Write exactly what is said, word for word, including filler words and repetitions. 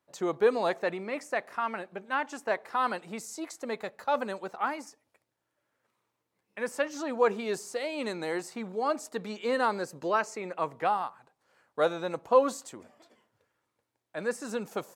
to Abimelech that he makes that comment, but not just that comment, he seeks to make a covenant with Isaac. And essentially what he is saying in there is he wants to be in on this blessing of God rather than opposed to it. And this is in fulfillment